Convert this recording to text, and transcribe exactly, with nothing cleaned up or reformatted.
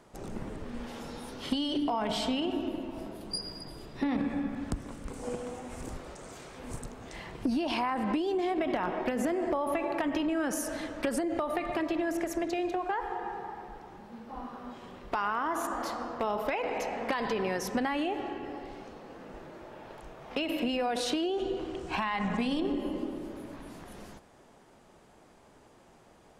he or she, hmm. ये have been है बेटा, present perfect continuous. present perfect continuous किस में change होगा? past perfect continuous. बनाइए. if he or she had been